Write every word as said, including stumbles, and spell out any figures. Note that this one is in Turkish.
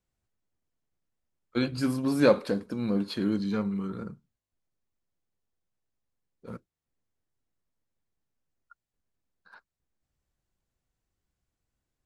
Böyle cızbız yapacaktım böyle çevireceğim böyle.